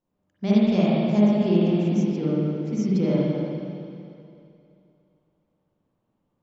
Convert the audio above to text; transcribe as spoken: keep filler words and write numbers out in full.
Manicure, educated physio, physio.